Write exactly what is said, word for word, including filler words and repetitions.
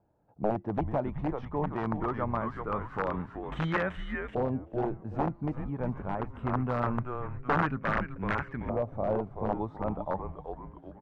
mit Vitali Klitschko, dem Bürgermeister von Kiew, und äh, sind mit ihren drei Kindern unmittelbar nach dem Überfall von Russland auch